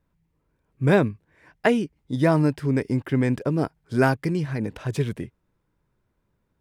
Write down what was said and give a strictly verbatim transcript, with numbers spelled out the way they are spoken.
ꯃꯦꯝ, ꯑꯩ ꯌꯥꯝꯅ ꯊꯨꯅ ꯏꯟꯀ꯭ꯔꯤꯃꯦꯟꯠ ꯑꯃ ꯂꯥꯛꯀꯅꯤ ꯍꯥꯏꯅ ꯊꯥꯖꯔꯨꯗꯦ!